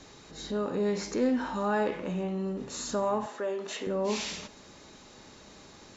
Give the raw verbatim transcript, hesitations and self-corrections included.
So a still hot and soft French loaf